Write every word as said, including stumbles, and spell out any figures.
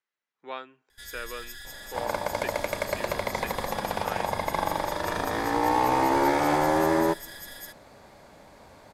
one seven four six zero six nine.